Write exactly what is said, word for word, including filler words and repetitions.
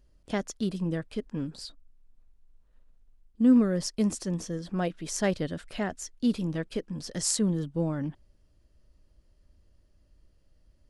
cats eating their kittens. Numerous instances might be cited of cats eating their kittens as soon as born.